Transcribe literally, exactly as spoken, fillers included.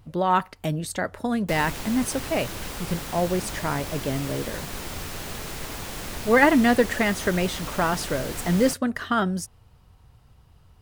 blocked and you start pulling back, and that's okay. You can always try again later. We're at another transformation crossroads, and this one comes